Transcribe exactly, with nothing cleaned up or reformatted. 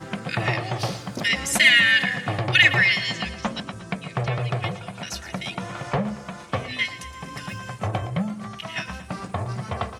I'm sad, or whatever it is. I'm just like, you know, telling myself that sort of thing. And then going, you can have